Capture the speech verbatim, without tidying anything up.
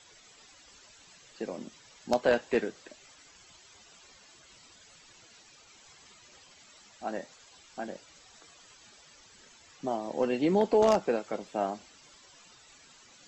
ジローに。またやってるって。あれ、あれ。まあ、俺リモートワークだからさ、